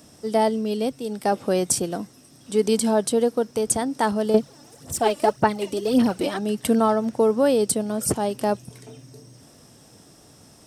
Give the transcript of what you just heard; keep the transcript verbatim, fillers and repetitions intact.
ডাল মিলে তিন কাপ হয়েছিল। যদি ঝরঝরে করতে চান তাহলে ছয় কাপ পানি দিলেই হবে। আমি একটু নরম করব, এই জন্য ছয় কাপ